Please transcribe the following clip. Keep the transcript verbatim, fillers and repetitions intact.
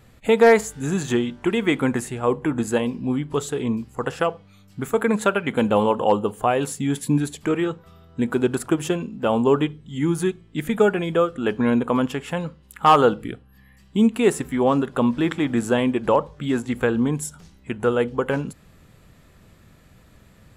Hey guys, this is Jay. Today we are going to see how to design movie poster in Photoshop. Before getting started, you can download all the files used in this tutorial. Link in the description. Download it, use it. If you got any doubt, let me know in the comment section. I'll help you. In case if you want the completely designed .psd file means, hit the like button.